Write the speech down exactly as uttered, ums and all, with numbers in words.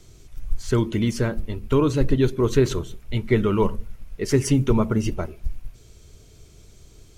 Se utiliza en todos aquellos procesos en que el dolor es el síntoma principal.